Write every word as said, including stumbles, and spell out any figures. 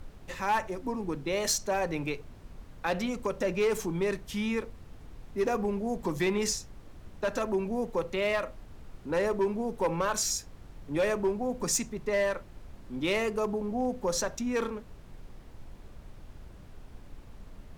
ha e ɓurgo destade nge adi ko tagefu mercure, ɗiɗaɓu ngu ko Vénus, tataɓu ngu ko Terre, nayaɓu ngu ko Mars, ñoyaɓu ngu ko Jupiter, njeegaɓu ngu ko Saturne,